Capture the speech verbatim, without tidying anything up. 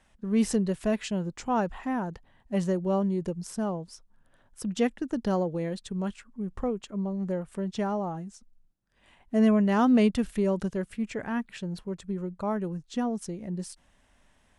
the recent defection of the tribe had, as they well knew themselves, subjected the Delawares to much reproach among their French allies, and they were now made to feel that their future actions were to be regarded with jealousy and dis-